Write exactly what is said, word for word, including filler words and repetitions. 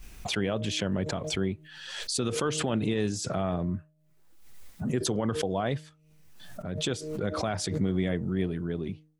three. I'll just share my top three. So the first one is um, It's a Wonderful Life. Uh, just a classic movie. I really, really